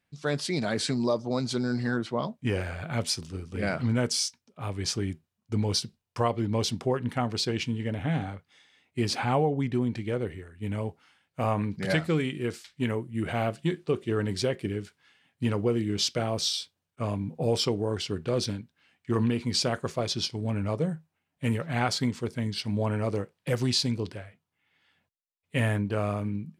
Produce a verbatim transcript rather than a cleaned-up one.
Francine, I assume loved ones are in here as well? Yeah, absolutely. Yeah. I mean, that's obviously the most, probably the most important conversation you're going to have is how are we doing together here? You know, um, particularly yeah. if, you know, you have, you, look, you're an executive, you know, whether your spouse um, also works or doesn't, you're making sacrifices for one another and you're asking for things from one another every single day. And um,